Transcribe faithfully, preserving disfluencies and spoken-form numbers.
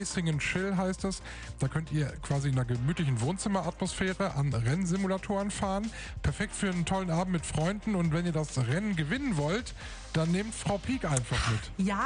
Racing and Chill heißt es. Da könnt ihr quasi in einer gemütlichen Wohnzimmeratmosphäre an Rennsimulatoren fahren. Perfekt für einen tollen Abend mit Freunden. Und wenn ihr das Rennen gewinnen wollt, dann nehmt Frau Pieck einfach mit. Ja.